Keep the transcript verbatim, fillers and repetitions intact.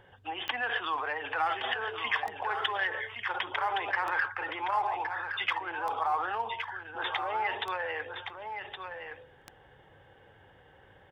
Наистина са добре, здрави са, всичко, което е, като Травник казах преди малко, всичко е забравено, настроението е, настроението е